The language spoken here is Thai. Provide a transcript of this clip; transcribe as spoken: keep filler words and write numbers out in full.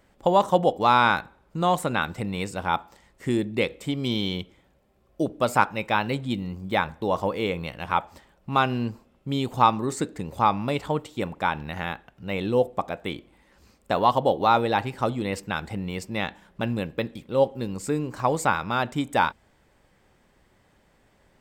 เพราะว่าเขาบอกว่านอกสนามเทนนิสนะครับคือเด็กที่มีอุปสรรคในการได้ยินอย่างตัวเขาเองเนี่ยนะครับมันมีความรู้สึกถึงความไม่เท่าเทียมกันนะฮะในโลกปกติแต่ว่าเขาบอกว่าเวลาที่เขาอยู่ในสนามเทนนิสเนี่ยมันเหมือนเป็นอีกโลกหนึ่งซึ่งเขาสามารถที่จะ